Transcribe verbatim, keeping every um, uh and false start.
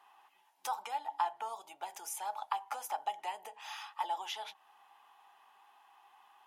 Thorgal, à bord du bateau Sabre, accoste à Bagdad à la recherche